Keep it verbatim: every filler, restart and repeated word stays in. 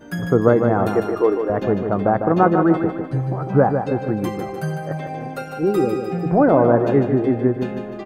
So right now, get the code exactly and come back, but I'm not going to reach it. That, just for you. Anyway, the point of all that is, is, is, is